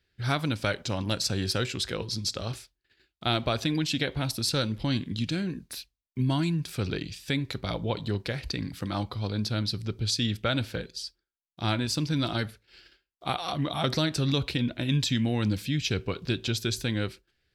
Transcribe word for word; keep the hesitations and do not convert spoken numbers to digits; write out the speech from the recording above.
have an effect on, let's say, your social skills and stuff. Uh, but I think once you get past a certain point, you don't mindfully think about what you're getting from alcohol in terms of the perceived benefits. And it's something that I've, I, I'd like to look in into more in the future, but that just this thing of